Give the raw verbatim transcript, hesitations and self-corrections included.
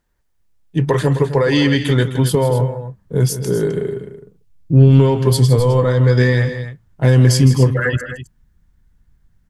Y por ejemplo, por ahí vi que le puso este un nuevo procesador A M D A M cinco Ryzen.